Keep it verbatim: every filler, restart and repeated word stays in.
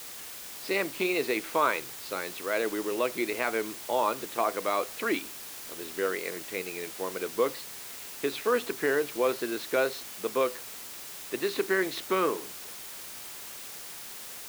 Sam Kean is a fine science writer. We were lucky to have him on to talk about three of his very entertaining and informative books. His first appearance was to discuss the book The Disappearing Spoon.